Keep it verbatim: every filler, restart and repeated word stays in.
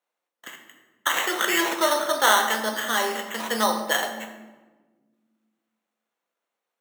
Allwch chi os gwelwch yn dda gadarnhau'r presenoldeb?